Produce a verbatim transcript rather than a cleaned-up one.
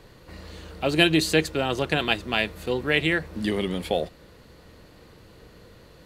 I was going to do six, but then I was looking at my, my field rate here. You would have been full.